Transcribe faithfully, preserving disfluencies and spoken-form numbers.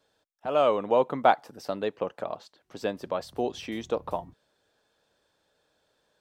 Hello and welcome back to the Sunday Podcast, presented by sports shoes dot com.